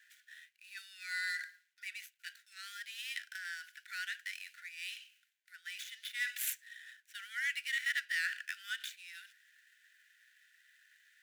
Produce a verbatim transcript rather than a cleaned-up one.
your, maybe the quality of the product that you create, relationships. So in order to get ahead of that, I want you